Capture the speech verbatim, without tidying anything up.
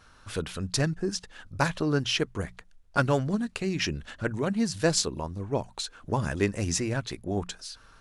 suffered from tempest, battle, and shipwreck, and on one occasion had run his vessel on the rocks while in Asiatic waters.